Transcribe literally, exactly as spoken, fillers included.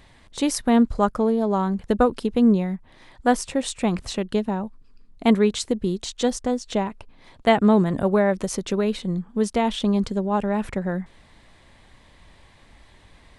She swam pluckily along, the boat keeping near, lest her strength should give out, and reached the beach just as Jack, that moment aware of the situation, was dashing into the water after her.